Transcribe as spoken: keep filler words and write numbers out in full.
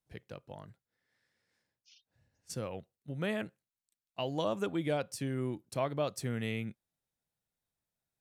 picked up on. So, well, man, I love that we got to talk about tuning.